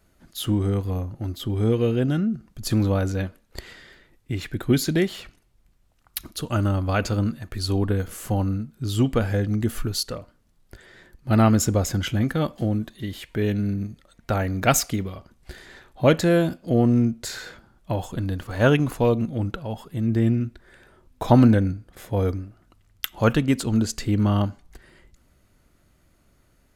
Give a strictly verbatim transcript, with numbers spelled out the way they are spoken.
Zuhörer und Zuhörerinnen, beziehungsweise ich begrüße dich zu einer weiteren Episode von Superheldengeflüster. Mein Name ist Sebastian Schlenker und ich bin dein Gastgeber. Heute und auch in den vorherigen Folgen und auch in den kommenden Folgen. Heute geht es um das Thema